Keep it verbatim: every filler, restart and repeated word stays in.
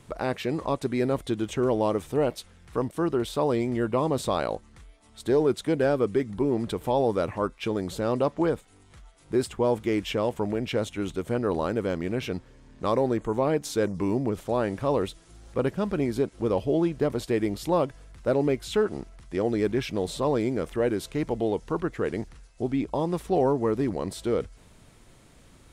action ought to be enough to deter a lot of threats from further sullying your domicile. Still, it's good to have a big boom to follow that heart-chilling sound up with. This twelve gauge shell from Winchester's Defender line of ammunition not only provides said boom with flying colors, but accompanies it with a wholly devastating slug that'll make certain the only additional sullying a threat is capable of perpetrating will be on the floor where they once stood.